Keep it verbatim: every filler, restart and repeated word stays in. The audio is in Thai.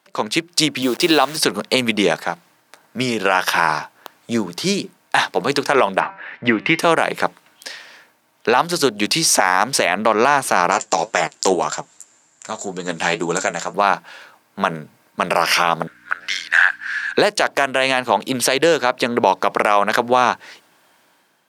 ของชิป จี พี ยู ที่ล้ำที่สุดของ Nvidia ครับมีราคาอยู่ที่อ่ะผมให้ทุกท่านลองเดาอยู่ที่เท่าไหร่ครับล้ำสุดๆอยู่ที่ สามแสน ดอลลาร์สหรัฐต่อแปดตัวครับก็คูณเป็นเงินไทยดูแล้วกันนะครับว่ามันมันราคามันมันดีนะฮะและจากการรายงานของ Insider ครับยังบอกกับเรานะครับว่า